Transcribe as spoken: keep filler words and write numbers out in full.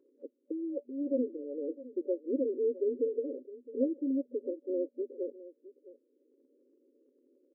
Still eating banners because we didn't read Lincoln Banners. Lincoln with professionals, we can't.